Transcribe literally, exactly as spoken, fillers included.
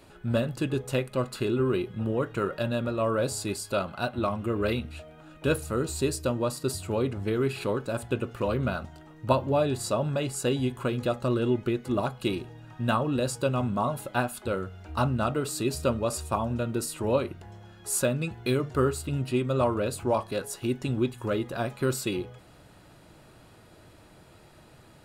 meant to detect artillery, mortar and M L R S system at longer range. The first system was destroyed very short after deployment, but while some may say Ukraine got a little bit lucky, now less than a month after, another system was found and destroyed. Sending air-bursting G M L R S rockets hitting with great accuracy.